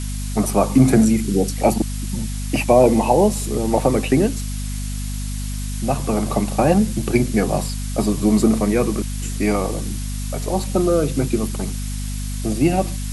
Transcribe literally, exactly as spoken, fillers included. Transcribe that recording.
Und zwar intensiv benutzt. Also ich war im Haus, ähm, auf einmal klingelt, Nachbarin kommt rein und bringt mir was. Also so im Sinne von, ja, du bist hier ähm, als Ausländer, ich möchte dir was bringen. Und sie hat